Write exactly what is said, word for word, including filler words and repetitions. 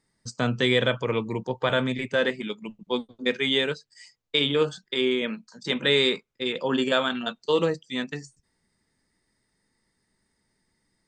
constante guerra por los grupos paramilitares y los grupos guerrilleros, ellos eh, siempre eh, obligaban a todos los estudiantes